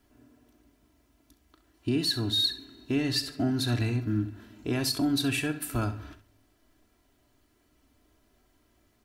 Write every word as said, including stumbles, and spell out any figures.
Jesus, er ist unser Leben, er ist unser Schöpfer.